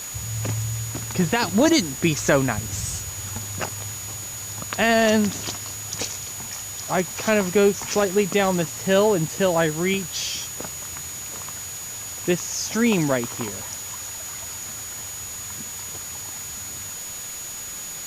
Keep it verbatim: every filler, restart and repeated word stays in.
Because that wouldn't be so nice. And I kind of go slightly down this hill until I reach this stream right here.